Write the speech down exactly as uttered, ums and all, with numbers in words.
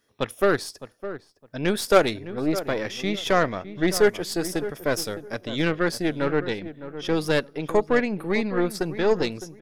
But first, but first, a new study a new released study by Ashish Sharma, Ashish Research Sharma, Assistant Research Professor Assistant at the University of Notre Dame, shows that incorporating green roofs in buildings